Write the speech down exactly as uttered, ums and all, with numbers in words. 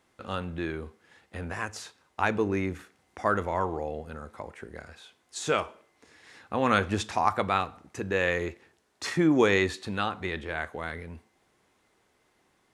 undo. And that's, I believe, part of our role in our culture, guys. So I want to just talk about today two ways to not be a jackwagon.